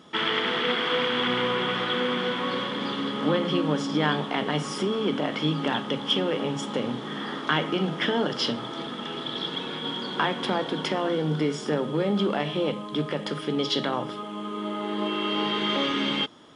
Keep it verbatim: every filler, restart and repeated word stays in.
When he was young and I see that he got the killer instinct, I encourage him. I try to tell him this, uh, when you are ahead, you got to finish it off.